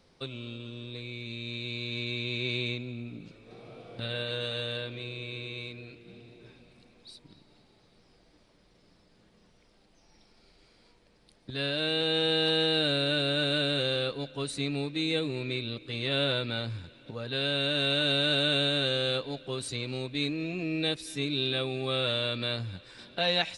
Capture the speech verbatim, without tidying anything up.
آمين. لا أقسم بيوم القيامة ولا أقسم بالنفس اللوامة. أيحسب